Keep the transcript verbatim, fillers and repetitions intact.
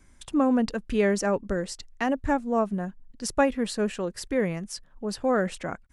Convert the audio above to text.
moment of Pierre's outburst, Anna Pavlovna, despite her social experience, was horror-struck.